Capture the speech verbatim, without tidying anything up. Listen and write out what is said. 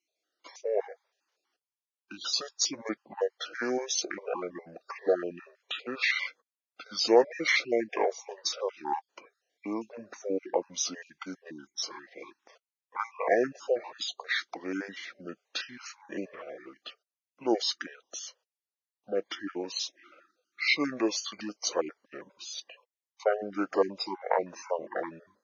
four. Ich sitze mit Matthäus in einem kleinen Tisch. Die Sonne scheint auf uns herab, irgendwo am See Genezareth. Ein einfaches Gespräch mit tiefem Inhalt. Los geht's. Matthäus, schön, dass du dir Zeit nimmst. Fangen wir ganz am Anfang an.